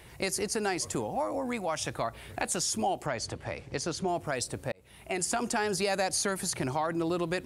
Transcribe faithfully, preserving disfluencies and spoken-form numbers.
It's, it's a nice tool. Or, or rewash the car. That's a small price to pay. It's a small price to pay. And sometimes, yeah, that surface can harden a little bit.